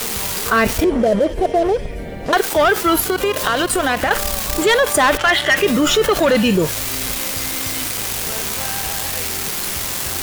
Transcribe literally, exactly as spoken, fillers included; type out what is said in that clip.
আর্থিক ব্যবস্থাপনা আর কর প্রস্তুতির আলোচনাটা যেন চারপাশটাকে দূষিত করে দিল।